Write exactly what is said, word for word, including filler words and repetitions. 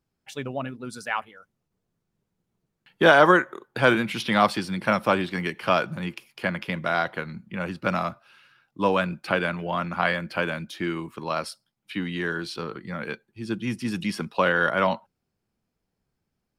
actually the one who loses out here. Yeah, Everett had an interesting offseason. He kind of thought he was going to get cut, and then he kind of came back. And, you know, he's been a low-end tight end one, high-end tight end two for the last few years. So, you know, it, he's a he's, he's a decent player. I don't